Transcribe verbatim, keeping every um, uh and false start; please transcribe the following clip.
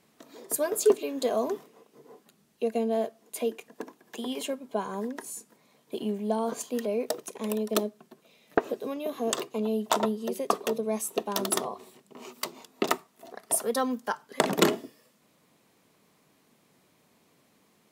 So once you've loomed it all, you're going to take these rubber bands that you've lastly looped and you're going to put them on your hook and you're going to use it to pull the rest of the bands off. Right, so we're done with that loop.